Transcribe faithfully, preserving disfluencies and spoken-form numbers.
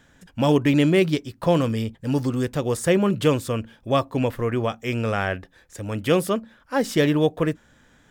Maũndũ-inĩ megiĩ economy nĩ mũthuri wĩtagwo Simon Johnson wa kuma bũrũri wa England. Simon Johnson aciarirwo kũrĩ